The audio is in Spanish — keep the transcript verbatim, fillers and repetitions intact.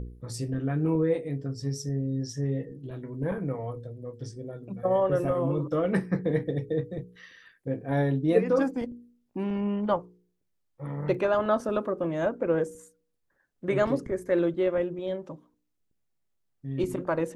O si no es la nube, entonces es eh, la luna. No, tam- no, pues que la luna debe No, no, pesar un no. montón. Bueno, ah, el De hecho, viento. sí. Mm, No, te Ah, queda una sola oportunidad, pero es, digamos ok. que se lo lleva el viento y se El, parece